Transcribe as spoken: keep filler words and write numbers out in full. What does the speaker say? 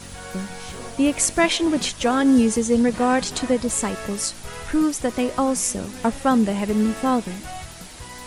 The expression which John uses in regard to the disciples proves that they also are from the Heavenly Father.